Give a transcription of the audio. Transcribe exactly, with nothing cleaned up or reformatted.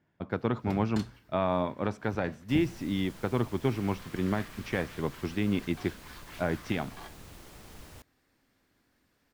о которых мы можем а, рассказать здесь и в которых вы тоже можете принимать участие в обсуждении этих а, тем.